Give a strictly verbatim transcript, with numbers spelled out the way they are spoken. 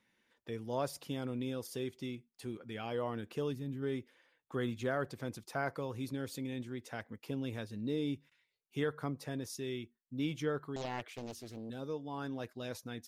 They lost Keanu Neal, safety, to the I R and Achilles injury. Grady Jarrett, defensive tackle, he's nursing an injury. Tack McKinley has a knee. Here come Tennessee. Knee-jerk reaction. This is another line like last night's